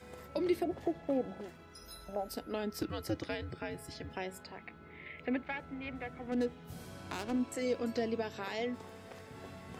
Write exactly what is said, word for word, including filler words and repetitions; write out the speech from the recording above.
um die fünfzig neunzehnhundertneunzehn und neunzehnhundertdreiunddreißig im Reichstag. Damit warten neben der Kommunist A R M C und der liberalen